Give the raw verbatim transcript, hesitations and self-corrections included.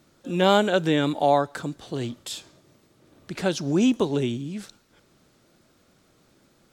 none of them are complete. Because we believe